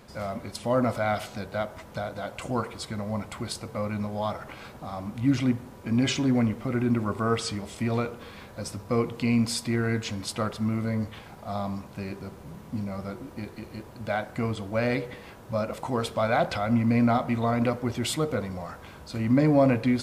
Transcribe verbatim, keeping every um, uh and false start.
Um, it's far enough aft that that, that, that torque is going to want to twist the boat in the water. Um, usually, initially when you put it into reverse, you'll feel it as the boat gains steerage and starts moving. Um, the, the, you know, that it, it, it, that goes away. But of course, by that time, you may not be lined up with your slip anymore. So you may want to do